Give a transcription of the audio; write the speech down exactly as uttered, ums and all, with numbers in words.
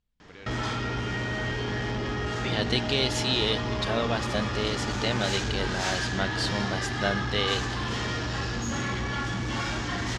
Fíjate que sí, he escuchado bastante ese tema de que las Mac son bastante